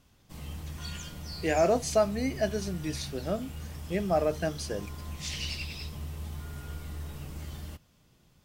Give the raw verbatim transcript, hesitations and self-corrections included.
Iɛṛeḍ Sami ad asen-d-issefhem i meṛṛa tamsalt.